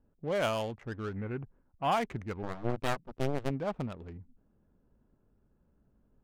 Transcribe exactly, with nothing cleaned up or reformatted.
Well, Trigger admitted, I could get along without the tools indefinitely.